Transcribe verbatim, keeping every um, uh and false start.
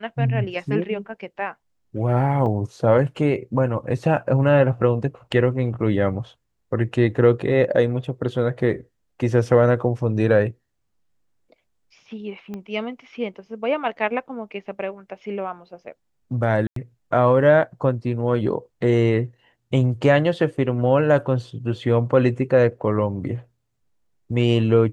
pero en ¿En realidad es el río serio? Caquetá. Wow, sabes que, bueno, esa es una de las preguntas que quiero que incluyamos, porque creo que hay muchas personas que quizás se van a confundir ahí. Sí, definitivamente sí. Entonces voy a marcarla como que esa pregunta sí lo vamos a hacer. Vale, ahora continúo yo. Eh, ¿en qué año se firmó la Constitución Política de Colombia?